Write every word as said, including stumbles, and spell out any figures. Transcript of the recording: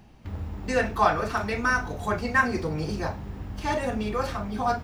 เดือนก่อนว่าทำได้มากกว่าคนที่นั่งอยู่ตรงนี้อีกอะแค่เดือนนี้ว่าทำยอด